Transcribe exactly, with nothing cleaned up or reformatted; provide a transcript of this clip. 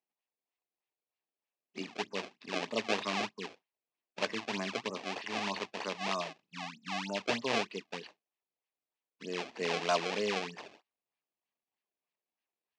y que pues la otra persona pues prácticamente, por así decirlo, no sepa hacer nada, no tanto de que pues este, labore